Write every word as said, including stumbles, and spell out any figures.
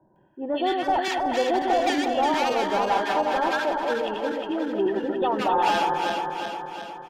Il rétablit l'ordre dans la province et retire les étendards.